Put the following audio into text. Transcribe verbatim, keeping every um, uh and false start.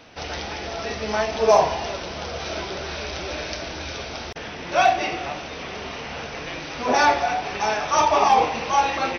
Sisi main pulau. Thirty. To have an upper house in Parliament.